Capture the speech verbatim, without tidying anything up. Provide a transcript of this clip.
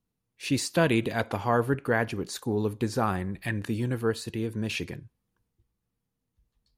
She studied at the Harvard Graduate School of Design and the University of Michigan.